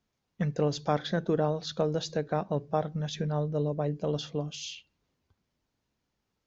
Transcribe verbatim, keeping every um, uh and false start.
Entre els parcs naturals cal destacar el Parc Nacional de la Vall de les Flors.